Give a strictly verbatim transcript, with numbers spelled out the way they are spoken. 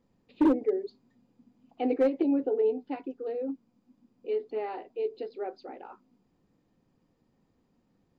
fingers. And the great thing with Aleene's tacky glue is that it just rubs right off.